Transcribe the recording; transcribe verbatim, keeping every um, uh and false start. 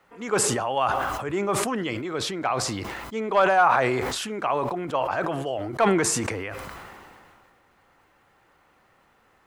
呢個時候啊，佢哋應該歡迎呢個宣教士，應該咧係宣教嘅工作係一個黃金嘅時期啊！